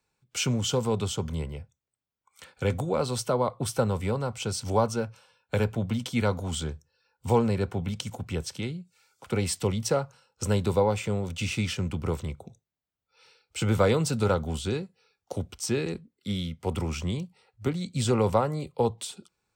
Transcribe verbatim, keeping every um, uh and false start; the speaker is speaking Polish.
przymusowe odosobnienie. Reguła została ustanowiona przez władze Republiki Raguzy, Wolnej Republiki Kupieckiej, której stolica znajdowała się w dzisiejszym Dubrowniku. Przybywający do Raguzy kupcy i podróżni byli izolowani od